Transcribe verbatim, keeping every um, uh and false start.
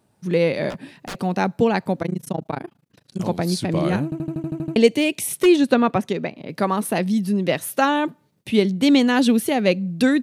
voulait euh, être comptable pour la compagnie de son père. Une oh, compagnie super. familiale. Elle était excitée justement parce que ben, elle commence sa vie d'universitaire, puis elle déménage aussi avec deux